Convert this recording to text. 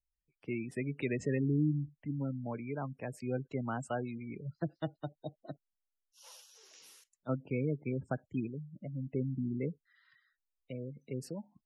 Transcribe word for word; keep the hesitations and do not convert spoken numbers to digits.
que dice que quiere ser el último en morir, aunque ha sido el que más ha vivido. Ok, ok, es factible, es entendible eh, eso.